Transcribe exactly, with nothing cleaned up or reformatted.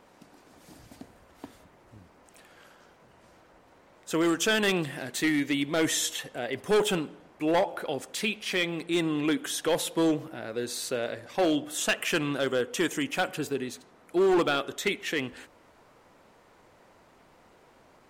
So we're returning uh, to the most uh, important block of teaching in Luke's Gospel. Uh, there's a whole section over two or three chapters that is all about the teaching